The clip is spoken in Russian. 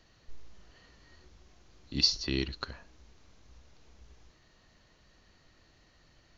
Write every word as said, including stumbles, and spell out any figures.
истерика